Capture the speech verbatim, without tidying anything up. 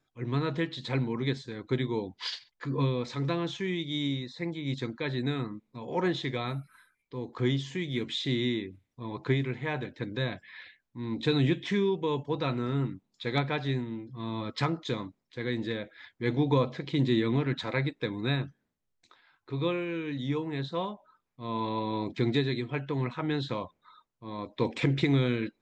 얼마나 될지 잘 모르겠어요. 그리고 그, 어, 상당한 수익이 생기기 전까지는 어, 오랜 시간 또 거의 수익이 없이 어, 그 일을 해야 될 텐데, 음, 저는 유튜버보다는 제가 가진 어, 장점, 제가 이제 외국어, 특히 이제 영어를 잘하기 때문에 그걸 이용해서 어, 경제적인 활동을 하면서 어, 또 캠핑을